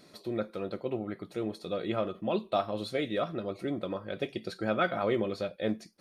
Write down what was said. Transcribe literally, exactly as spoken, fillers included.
tunnetanud ja kodupublikult rõõmustada ihanud Malta asus veidi ahnemalt ründama ja tekitas ka ühe väga hea võimaluse, ent